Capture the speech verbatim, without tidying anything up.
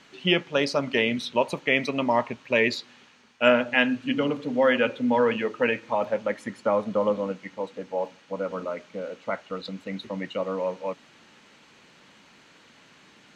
here, play some games, lots of games on the marketplace, uh, and you don't have to worry that tomorrow your credit card had like six thousand dollars on it because they bought whatever, like uh, tractors and things from each other, or, or